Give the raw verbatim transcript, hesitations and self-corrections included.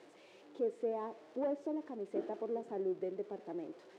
que se ha puesto la camiseta por la salud del departamento.